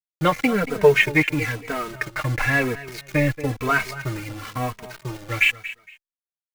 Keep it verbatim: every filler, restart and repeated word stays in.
Nothing that the Bolsheviki had done could compare with this fearful blasphemy in the heart of full Russia.